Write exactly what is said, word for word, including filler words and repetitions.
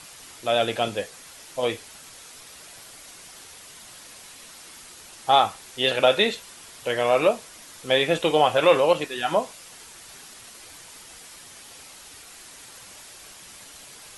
La de Alicante. Hoy. Ah, ¿y es gratis recargarlo? ¿Me dices tú cómo hacerlo luego si te llamo?